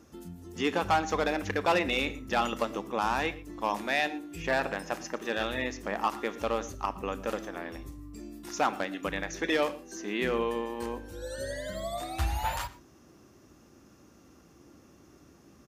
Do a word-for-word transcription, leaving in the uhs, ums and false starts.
Jika kalian suka dengan video kali ini, jangan lupa untuk like, comment, share, dan subscribe channel ini supaya aktif terus upload terus channel ini. Sampai jumpa di next video. See you.